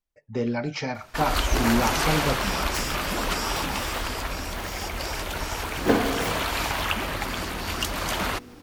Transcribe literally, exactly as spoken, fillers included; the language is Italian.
della ricerca sulla saldatura.